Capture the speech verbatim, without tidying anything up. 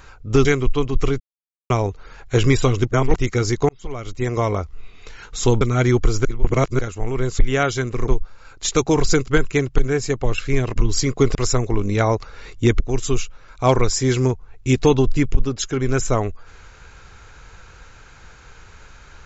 detendo todo o território, as missões diplomáticas e consulares de Angola. Sob o cenário, o presidente João Lourenço Ilhagem destacou recentemente que a independência pós fim a reprodução com a intervenção colonial e a percursos ao racismo e todo o tipo de discriminação.